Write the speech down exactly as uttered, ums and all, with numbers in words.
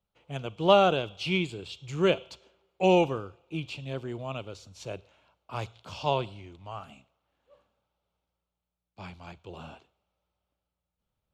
And the blood of Jesus dripped over each and every one of us and said, I call you mine by my blood.